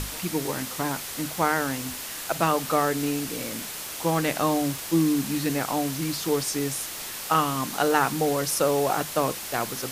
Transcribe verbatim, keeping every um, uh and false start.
people were inquir- inquiring about gardening and growing their own food, using their own resources um, a lot more. So I thought that was a